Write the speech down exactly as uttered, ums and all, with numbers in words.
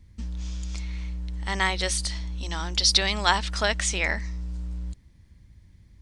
And I just, you know, I'm just doing left clicks here.